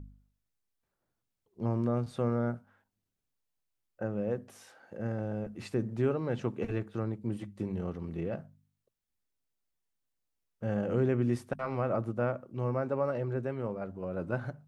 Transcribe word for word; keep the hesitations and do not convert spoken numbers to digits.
Ondan sonra evet, e, işte diyorum ya çok elektronik müzik dinliyorum diye. E, öyle bir listem var. Adı da normalde bana Emre demiyorlar bu arada.